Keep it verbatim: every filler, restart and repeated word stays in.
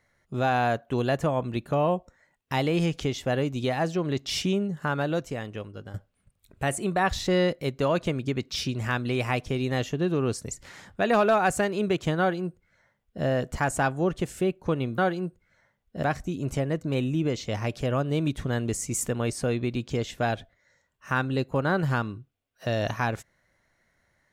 و دولت آمریکا علیه کشورهای دیگه از جمله چین حملاتی انجام دادن. پس این بخش ادعا که میگه به چین حمله هکری نشده درست نیست. ولی حالا اصلا این به کنار، این تصور که فکر کنیم این وقتی اینترنت ملی بشه هکرها نمیتونن به سیستم‌های سایبری کشور حمله کنن هم حرف.